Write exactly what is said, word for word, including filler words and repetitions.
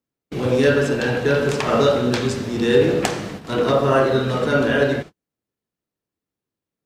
ونيابة عن كافة أعضاء المجلس الإداري أن أظهر إلى المقام العالي